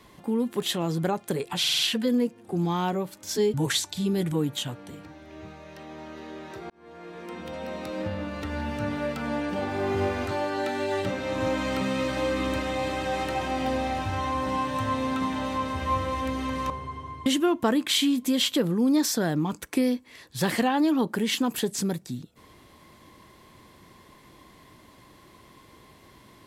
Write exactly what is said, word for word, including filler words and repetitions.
Kulu počala s bratry Ašviny Kumárovci božskými dvojčaty. Když byl Parikšít ještě v lůně své matky, zachránil ho Krišna před smrtí.